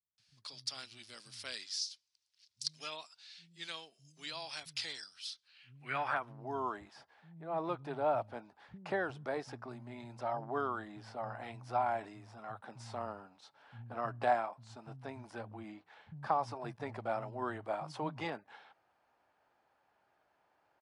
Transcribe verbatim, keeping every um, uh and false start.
difficult times we've ever faced? Well, you know, we all have cares. We all have worries. You know, I looked it up, and cares basically means our worries, our anxieties, and our concerns, and our doubts, and the things that we constantly think about and worry about. So again,